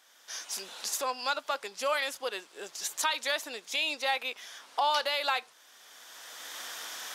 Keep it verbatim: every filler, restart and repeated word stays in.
some, some motherfucking Jordans with a, a just tight dress and a jean jacket all day, like.